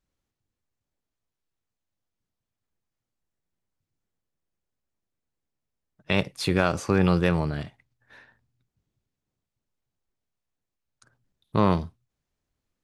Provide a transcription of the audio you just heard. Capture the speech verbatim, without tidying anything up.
え、違う、そういうのでもない。うん。